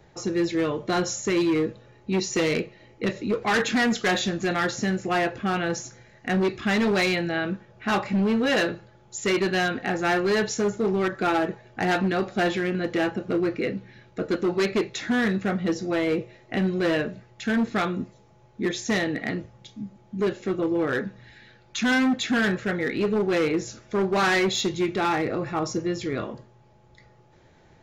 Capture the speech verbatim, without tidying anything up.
of Israel, thus say you, you say, if you, our transgressions and our sins lie upon us, and we pine away in them, how can we live? Say to them, as I live, says the Lord God, I have no pleasure in the death of the wicked, but that the wicked turn from his way and live. Turn from your sin and live for the Lord. Turn, turn from your evil ways, for why should you die, O house of Israel?